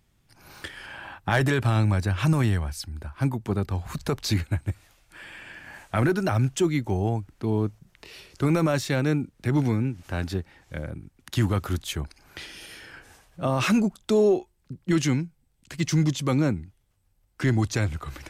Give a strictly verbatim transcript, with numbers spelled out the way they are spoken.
아이들 방학 맞아 하노이에 왔습니다. 한국보다 더 후텁지근하네요. 아무래도 남쪽이고 또 동남아시아는 대부분 다 이제 기후가 그렇죠. 어, 한국도 요즘 특히 중부지방은 그에 못지 않을 겁니다.